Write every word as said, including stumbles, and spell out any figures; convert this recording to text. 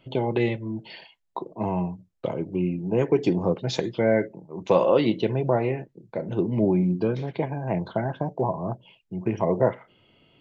cho đem. ờ, Tại vì nếu có trường hợp nó xảy ra vỡ gì trên máy bay á, ảnh hưởng mùi đến mấy cái hàng hóa khác của họ, nhiều khi họ gặp